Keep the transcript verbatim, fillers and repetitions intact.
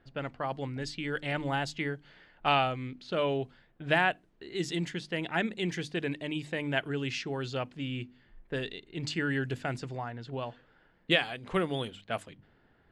has been a problem this year and last year. Um, so that is interesting. I'm interested in anything that really shores up the the interior defensive line as well. Yeah, and Quinnen Williams was definitely